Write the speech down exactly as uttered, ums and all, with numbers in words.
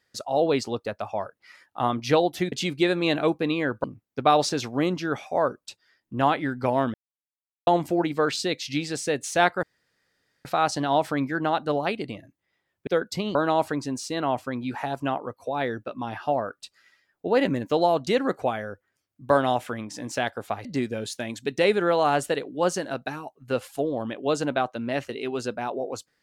always looked at the heart. Um, Joel two, that you've given me an open ear. The Bible says, rend your heart, not your garment. Psalm forty, verse six, Jesus said, sacrifice and offering you're not delighted in. thirteen, burnt offerings and sin offering you have not required, but my heart. Well, wait a minute. The law did require burnt offerings and sacrifice, do those things. But David realized that it wasn't about the form. It wasn't about the method. It was about what was